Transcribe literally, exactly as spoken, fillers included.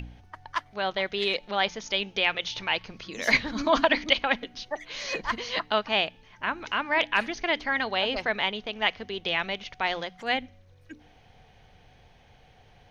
Will there be, will I sustain damage to my computer? Water damage. Okay, I'm I'm ready. I'm just gonna turn away okay. from anything that could be damaged by liquid.